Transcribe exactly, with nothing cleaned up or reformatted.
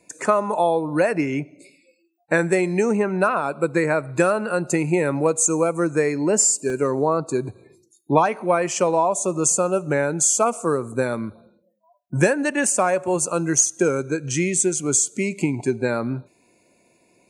come already, and they knew him not, but they have done unto him whatsoever they listed or wanted. Likewise shall also the Son of Man suffer of them. Then the disciples understood that Jesus was speaking to them.